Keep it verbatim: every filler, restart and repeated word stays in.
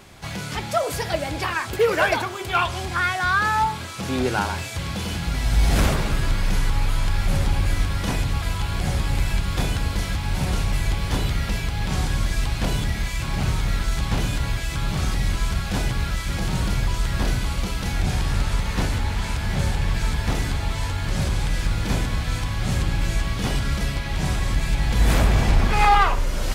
他就是个人渣，凭啥也成闺蜜啊？公开喽！第一来来。